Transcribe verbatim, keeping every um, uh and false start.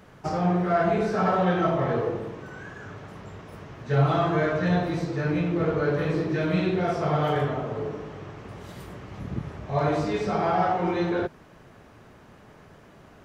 आसमान का ही सहारा लेना पड़ेगा। जहां बैठे हैं, इस जमीन पर बैठे, इस जमीन का सहारा लेना पड़ेगा और इसी सहारा को लेकर